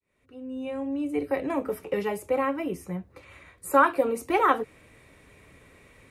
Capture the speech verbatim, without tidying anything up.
Opinião, misericórdia. Não, eu já esperava isso, né? Só que eu não esperava.